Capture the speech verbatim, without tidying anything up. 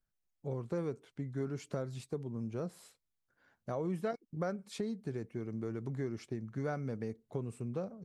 Orada evet bir görüş tercihte bulunacağız. Ya o yüzden ben şeyi diretiyorum böyle bu görüşteyim güvenmemek konusunda.